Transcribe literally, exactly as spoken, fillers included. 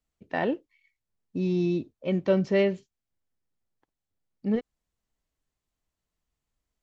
y tal. Y entonces, no